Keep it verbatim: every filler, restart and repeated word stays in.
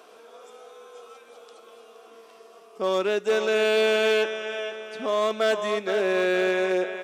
تار دل تا مدینه